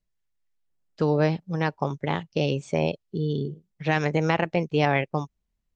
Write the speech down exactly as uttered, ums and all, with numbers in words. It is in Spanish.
tuve una compra que hice y realmente me arrepentí de haber comprado.